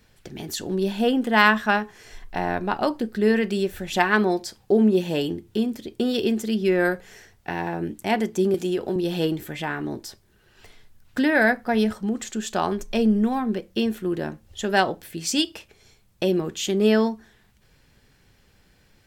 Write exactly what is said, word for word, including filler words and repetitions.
de mensen om je heen dragen, uh, maar ook de kleuren die je verzamelt om je heen, in, in je interieur, um, hè, de dingen die je om je heen verzamelt. Kleur kan je gemoedstoestand enorm beïnvloeden, zowel op fysiek, emotioneel,